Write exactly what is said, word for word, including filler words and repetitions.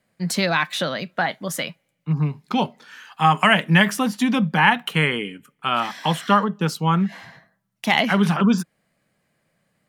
too, actually, but we'll see. Mm-hmm. Cool. Um, all right, next let's do the Bat Cave. Uh, I'll start with this one. Okay. I was I was